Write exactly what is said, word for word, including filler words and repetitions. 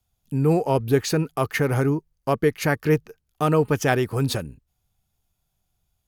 No objection अक्षरहरू अपेक्षाकृत अनौपचारिक हुन्छन्।